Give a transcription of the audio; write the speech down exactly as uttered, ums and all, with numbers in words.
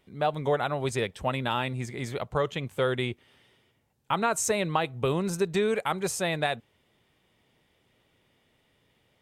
Melvin Gordon, I don't know, was he like twenty-nine? He's he's approaching thirty. I'm not saying Mike Boone's the dude. I'm just saying that